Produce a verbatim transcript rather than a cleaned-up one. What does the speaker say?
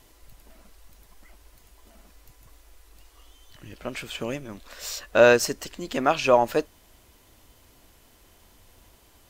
J'ai plein de chauves-souris, mais bon. Euh, cette technique, elle marche genre en fait.